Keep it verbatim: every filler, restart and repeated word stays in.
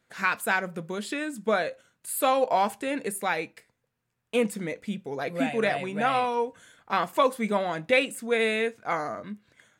hops out of the bushes, but so often it's like intimate people, like people right, that right, we right. know, uh, folks we go on dates with. Um,